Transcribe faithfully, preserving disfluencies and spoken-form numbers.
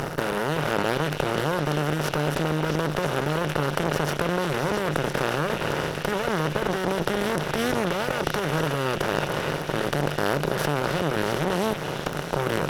हमारे चौदह delivery staff member ने तो हमारे ट्रैकिंग सिस्टम में यह नोट रखा है कि वो लेटर देने के लिए तीन बार आपके घर गया था, लेकिन आप उसे वहाँ मिले ही नहीं। कोरियर